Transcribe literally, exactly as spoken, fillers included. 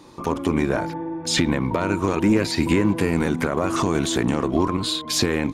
oportunidad. Sin embargo, al día siguiente en el trabajo el señor Burns se